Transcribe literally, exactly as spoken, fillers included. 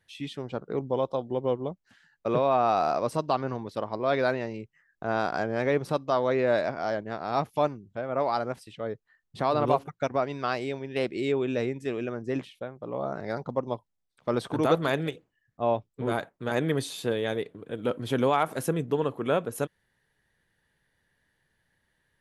الشيش ومش عارف ايه والبلاطه وبلا بلا بلا. اللي هو بصدع منهم بصراحه، الله يا جدعان يعني. آه انا جاي مصدع وهي يعني هاف فن فاهم، اروق على نفسي شويه. مش هقعد انا بقى بالظبط. افكر بقى مين معاه ايه ومين لعب ايه وايه اللي هينزل وايه اللي ما نزلش فاهم. فاللي هو يا جدعان كبر دماغكم. فالسكرو انت عارف، مع جت. اني اه قول. مع, مع اني مش يعني، مش اللي هو عارف اسامي الضمنه كلها، بس